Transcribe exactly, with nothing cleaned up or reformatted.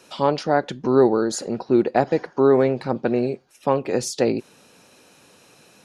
Contract brewers include Epic Brewing Company, Funk Estate.